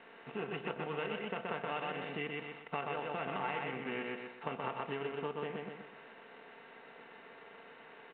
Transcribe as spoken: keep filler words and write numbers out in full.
是sich das Mosaik, das da gerade entsteht, quasi auch zu einem Eigenbild von Papst Leo der vierzehnten.